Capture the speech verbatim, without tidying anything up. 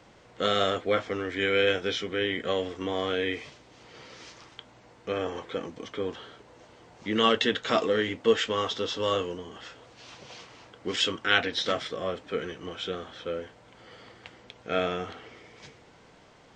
uh, weapon review here. This will be of my, oh, I can't remember what it's called, United Cutlery Bushmaster Survival Knife, with some added stuff that I've put in it myself. So, uh,